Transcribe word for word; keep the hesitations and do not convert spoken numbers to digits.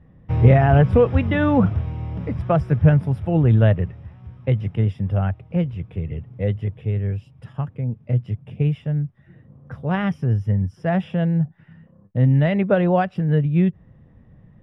Yeah, that's what we do. It's Busted Pencils, fully leaded. Education talk, educated educators talking education, classes in session, and anybody watching the YouTube